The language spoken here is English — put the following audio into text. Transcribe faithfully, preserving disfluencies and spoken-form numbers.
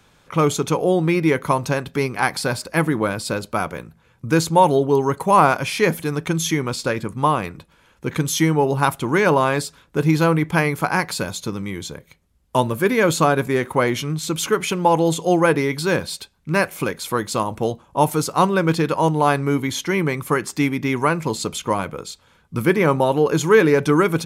closer to all media content being accessed everywhere, says Babin. This model will require a shift in the consumer state of mind. The consumer will have to realize that he's only paying for access to the music. On the video side of the equation, subscription models already exist. Netflix, for example, offers unlimited online movie streaming for its D V D rental subscribers. The video model is really a derivative